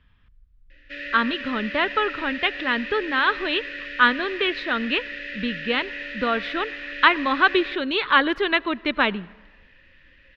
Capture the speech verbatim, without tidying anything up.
আমি ঘন্টার পর ঘন্টা ক্লান্ত না হয়ে আনন্দের সঙ্গে বিজ্ঞান, দর্শন আর মহাবিশ্ব নিয়ে আলোচনা করতে পারি।